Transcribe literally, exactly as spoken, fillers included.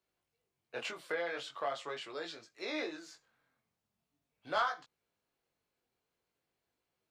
And true fairness across race relations is not